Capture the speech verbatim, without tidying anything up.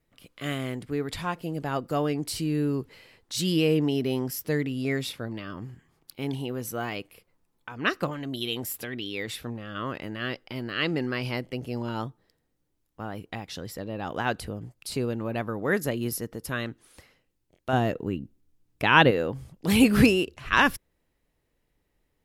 and we were talking about going to G A meetings thirty years from now. And he was like, I'm not going to meetings thirty years from now. And I, and I'm in my head thinking, well, well, I actually said it out loud to him too, in whatever words I used at the time, but we got to, like, we have to.